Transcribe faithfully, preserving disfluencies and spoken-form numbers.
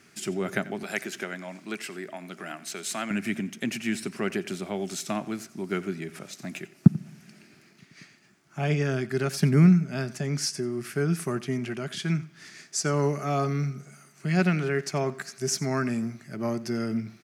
to work out what the heck is going on literally on the ground. So Simon, if you can introduce the project as a whole to start with, we'll go with you first. Thank you. Hi, uh, good afternoon. Uh, thanks to Phil for the introduction. So um, we had another talk this morning about the